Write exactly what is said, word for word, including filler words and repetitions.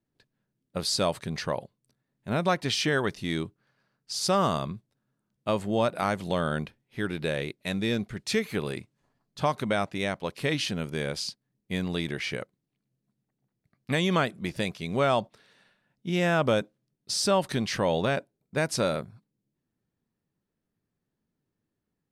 of self-control. And I'd like to share with you some of what I've learned here today, and then particularly talk about the application of this in leadership. Now, you might be thinking, well, yeah, but self-control, that that's a